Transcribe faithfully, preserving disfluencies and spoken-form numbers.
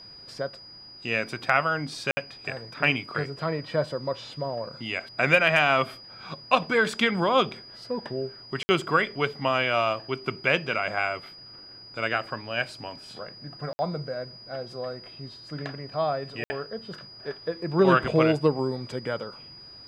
set. Yeah, it's a tavern set. Yeah, tiny, tiny crate. Because the tiny chests are much smaller. Yes. And then I have a bearskin rug. So cool. Which goes great with my uh, with the bed that I have that I got from last month's. Right. You can put it on the bed as like he's sleeping beneath hides, yeah. or it just it, it really pulls it, the room together.